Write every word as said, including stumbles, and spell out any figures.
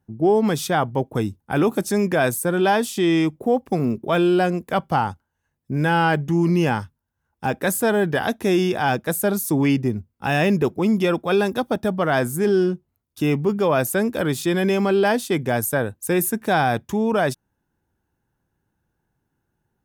goma sha bakwai a lokacin gasar lashe kofin ƙwallon ƙafa na duniya a ƙasar da aka yi a ƙasar Sweden, a yayin da ƙungiyar ƙwallon ƙafa ta Brazil ke buga wasan ƙarshe na neman lashe gasar, sai suka tura